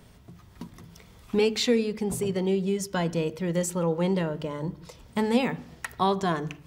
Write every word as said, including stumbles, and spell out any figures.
Make sure you can see the new use by date through this little window again. And there, all done.